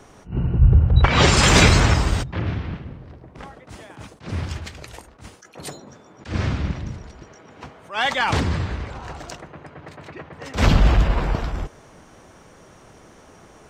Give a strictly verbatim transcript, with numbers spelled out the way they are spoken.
Frag out.